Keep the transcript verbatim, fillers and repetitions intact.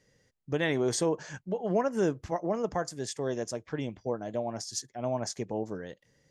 But anyway, so one of the one of the parts of his story that's like pretty important. I don't want us to I don't want to skip over it.